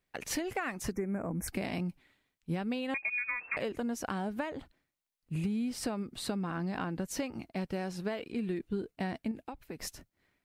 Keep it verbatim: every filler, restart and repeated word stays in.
tilgang til det med omskæring. Jeg mener, forældrenes eget valg, ligesom så mange andre ting, er deres valg i løbet af en opvækst.